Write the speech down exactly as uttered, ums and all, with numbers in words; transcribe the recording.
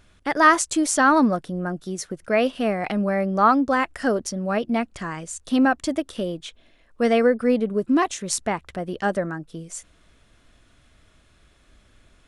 At last two solemn-looking monkeys with gray hair and wearing long black coats and white neckties came up to the cage, where they were greeted with much respect by the other monkeys.